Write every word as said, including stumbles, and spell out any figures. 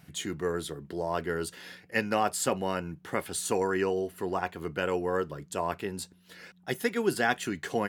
YouTubers or bloggers, and not someone professorial, for lack of a better word, like Dawkins. I think it was actually coined